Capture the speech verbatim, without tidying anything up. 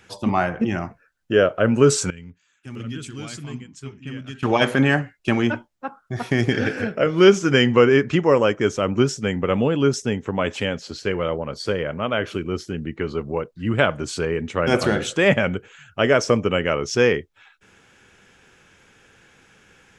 to my, you know. Yeah, I'm listening. Can we get your listening wife until, Can yeah. we get your wife in here? Can we? I'm listening, but it, people are like this. I'm listening, but I'm only listening for my chance to say what I want to say. I'm not actually listening because of what you have to say and trying That's to right. understand. I got something I got to say.